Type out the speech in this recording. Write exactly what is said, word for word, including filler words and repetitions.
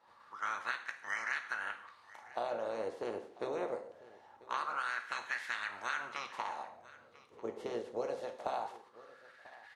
Anna is this, whoever. I'm going to focus on one detail, which is, what does it cost